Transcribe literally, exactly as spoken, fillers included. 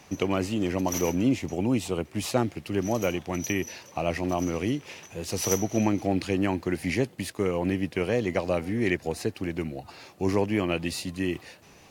Thomasine et Jean-Marc Domnich, pour nous, il serait plus simple tous les mois d'aller pointer à la gendarmerie. Ça serait beaucoup moins contraignant que le Fijait, puisqu'on éviterait les gardes à vue et les procès tous les deux mois. Aujourd'hui, on a décidé